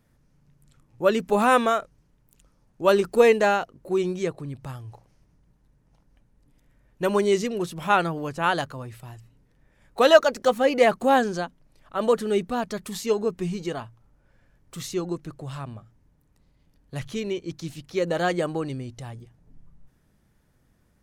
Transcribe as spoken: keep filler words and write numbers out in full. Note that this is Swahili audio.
Walipohama walikwenda kuingia kwenye pango, na Mwenyezi Mungu Subhanahu wa Ta'ala akawahifadhi. Kwa leo katika faida ya kwanza ambayo tunaipata, tusiogope hijra, tusiogope kuhama, lakini ikifikia daraja ambayo nimeitaja.